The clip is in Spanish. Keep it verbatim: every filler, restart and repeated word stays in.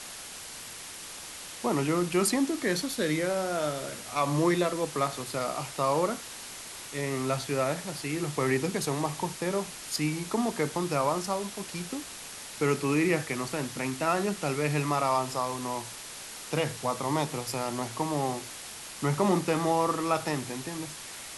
Bueno, yo, yo siento que eso sería a muy largo plazo. O sea, hasta ahora, en las ciudades así, los pueblitos que son más costeros, sí como que ponte ha avanzado un poquito, pero tú dirías que, no sé, en treinta años tal vez el mar ha avanzado unos tres cuatro metros. O sea, no es como, no es como un temor latente, ¿entiendes?